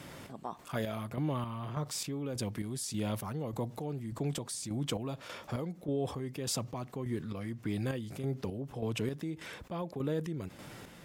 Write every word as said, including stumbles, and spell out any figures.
好冇？係啊，咁啊黑超咧就表示啊，反外國干預工作小組咧，響過去嘅十八個月裏邊咧，已經搗破咗一啲，包括呢一啲民